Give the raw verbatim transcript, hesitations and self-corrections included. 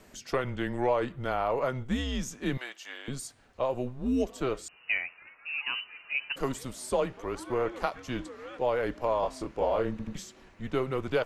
It's trending right now, and these images are of a water coast of Cyprus were captured by a passerby. You don't know the